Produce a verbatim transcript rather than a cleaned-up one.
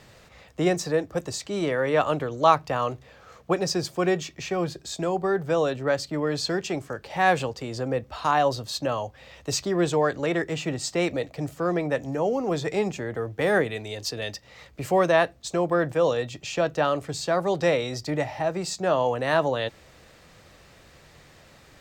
The incident put the ski area under lockdown. Witnesses' footage shows Snowbird Village rescuers searching for casualties amid piles of snow. The ski resort later issued a statement confirming that no one was injured or buried in the incident. Before that, Snowbird Village shut down for several days due to heavy snow and avalanche.